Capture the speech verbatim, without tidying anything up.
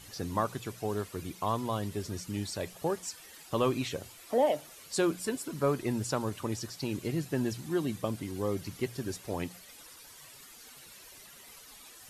and markets reporter for the online business news site Quartz. Hello, Isha. Hello. So since the vote in the summer of twenty sixteen, it has been this really bumpy road to get to this point.